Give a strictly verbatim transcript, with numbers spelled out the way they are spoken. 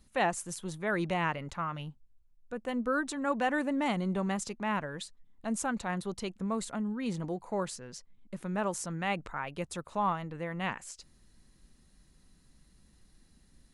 confess this was very bad in Tommy. But then birds are no better than men in domestic matters, and sometimes will take the most unreasonable courses if a meddlesome magpie gets her claw into their nest.